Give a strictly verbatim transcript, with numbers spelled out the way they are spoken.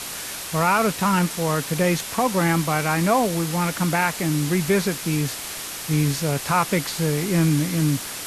We're out of time for today's program, but I know we want to come back and revisit these these uh, topics uh, in in